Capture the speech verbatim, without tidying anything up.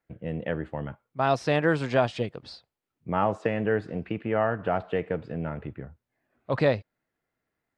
in every format. Miles Sanders or Josh Jacobs? Miles Sanders in P P R, Josh Jacobs in non-P P R. Okay.